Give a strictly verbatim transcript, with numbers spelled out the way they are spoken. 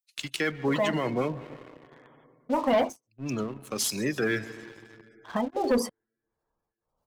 O que, que é boi de mamão? Não conhece? Não, não faço nem ideia. Ai, meu Deus.